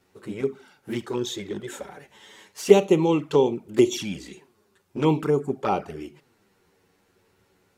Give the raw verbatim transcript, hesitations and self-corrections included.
che io vi consiglio di fare. Siate molto decisi, non preoccupatevi.